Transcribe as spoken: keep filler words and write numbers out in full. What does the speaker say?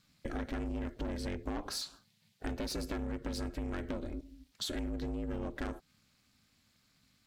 The icon here plays a box, and this is then representing my building. So in Houdini we look up